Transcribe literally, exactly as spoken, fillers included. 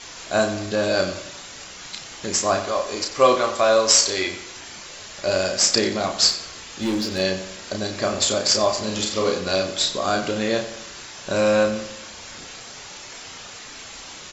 and um, it's like got its program files, Steam, uh, Steam apps, username, and then Counter-Strike source, and then just throw it in there, which is what I've done here. Um,